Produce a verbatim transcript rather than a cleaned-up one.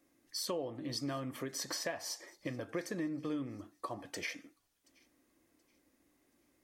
Saughan is known for its success in the Britain in Bloom competition.